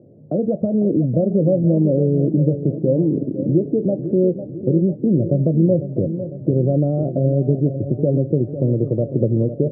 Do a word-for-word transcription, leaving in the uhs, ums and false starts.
Ale dla Pani bardzo ważną e, inwestycją jest jednak e, również inna, ta w Babimoście, skierowana e, do dzieci, specjalny ośrodek szkolno-wychowawczy w Babimoście.